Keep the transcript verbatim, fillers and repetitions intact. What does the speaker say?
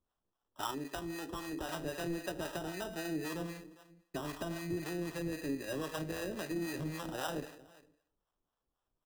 कांतं मुखं करदशमितकर्णपूरं कांतं विभूषयति देवपदे मदीयम् अरायत्